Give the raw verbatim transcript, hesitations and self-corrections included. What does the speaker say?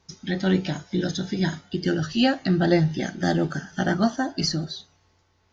Retórica, Filosofía y Teología en Valencia, Daroca, Zaragoza y Sos.